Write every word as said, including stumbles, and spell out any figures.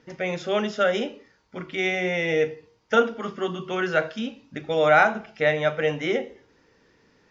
pensou nisso aí, porque tanto para os produtores aqui de Colorado que querem aprender,